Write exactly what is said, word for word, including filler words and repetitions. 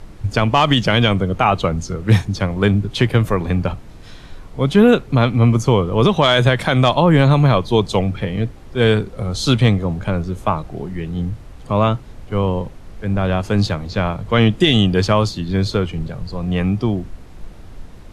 讲芭比讲一讲整个大转折，变成讲 Linda Chicken for Linda， 我觉得蛮蛮不错的。我是回来才看到，哦，原来他们还有做中配，因为对呃试片给我们看的是法国原音。好啦，就跟大家分享一下关于电影的消息，就是社群讲说年度